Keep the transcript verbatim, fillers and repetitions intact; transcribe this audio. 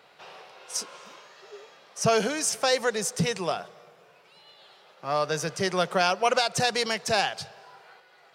So, so whose favourite is Tiddler? Oh, there's a Tiddler crowd. What about Tabby McTat?